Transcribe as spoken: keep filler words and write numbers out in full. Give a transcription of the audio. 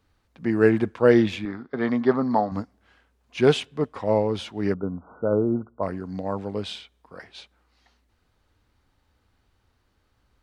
to be ready to praise you at any given moment, just because we have been saved by your marvelous grace.